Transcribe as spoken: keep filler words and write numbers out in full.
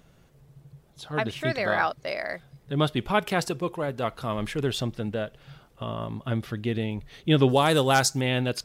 It's hard I'm to sure think they're about. out there. There must be podcast at book riot dot com. I'm sure there's something that um, I'm forgetting. You know, the Why the Last Man, that's